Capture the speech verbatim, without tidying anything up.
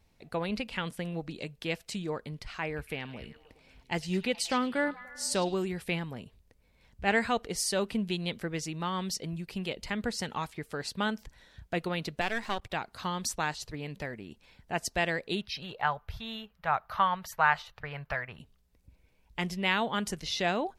Going to counseling will be a gift to your entire family. As you get stronger, so will your family. BetterHelp is so convenient for busy moms, and you can get ten percent off your first month by going to betterhelp.com slash 3 and 30. That's betterhelp.com slash 3 and 30. And now onto the show.